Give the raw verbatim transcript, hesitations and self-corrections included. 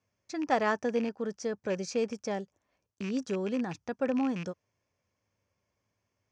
Pension തരാത്തതിനെക്കുറിച്ച് പ്രതിഷേധിച്ചാൽ ഈ ജോലി നഷ്ടപ്പെടുമോ എന്തോ.